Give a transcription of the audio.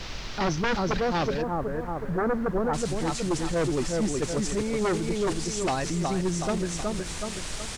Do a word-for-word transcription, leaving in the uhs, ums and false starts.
As luck would have it, one of the one of the passengers was terribly seasick was hanging over the slide using his stomach.